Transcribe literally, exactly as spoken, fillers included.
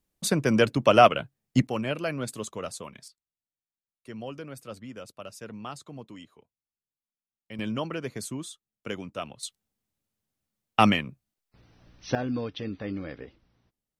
Queremos entender tu palabra y ponerla en nuestros corazones. Que molde nuestras vidas para ser más como tu Hijo. En el nombre de Jesús, preguntamos. Amén. Salmo ochenta y nueve.